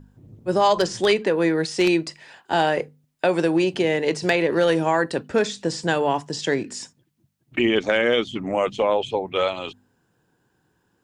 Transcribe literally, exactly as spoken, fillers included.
With all the sleet that we received uh, over the weekend, it's made it really hard to push the snow off the streets. It has, and what's also done is